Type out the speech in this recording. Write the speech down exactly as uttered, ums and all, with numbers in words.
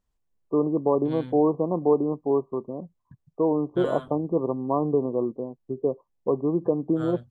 तो उनकी बॉडी में हम्म। पोर्स है ना, बॉडी में पोर्स होते हैं, तो उनसे हाँ। असंख्य ब्रह्मांड निकलते हैं, ठीक है। और जो भी कंटिन्यूअस हाँ।